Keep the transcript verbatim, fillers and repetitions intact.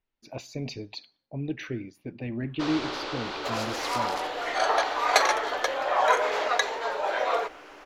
are centered on the trees that they regularly exploit in this swamp.